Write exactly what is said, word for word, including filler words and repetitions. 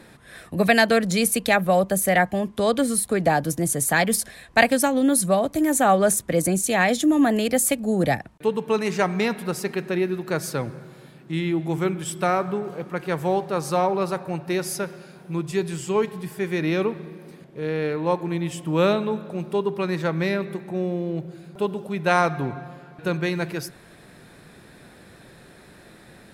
O governador disse que a volta será com todos os cuidados necessários para que os alunos voltem às aulas presenciais de uma maneira segura. Todo o planejamento da Secretaria de Educação e o governo do Estado é para que a volta às aulas aconteça no dia dezoito de fevereiro, é, logo no início do ano, com todo o planejamento, com todo o cuidado também na questão.